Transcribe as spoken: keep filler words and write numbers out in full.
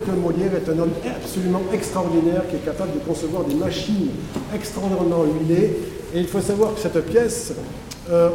Claude Molière est un homme absolument extraordinaire qui est capable de concevoir des machines extraordinairement huilées. Et il faut savoir que cette pièce, euh,